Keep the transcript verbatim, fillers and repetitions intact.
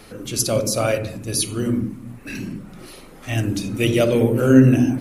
just outside this room. And the yellow urn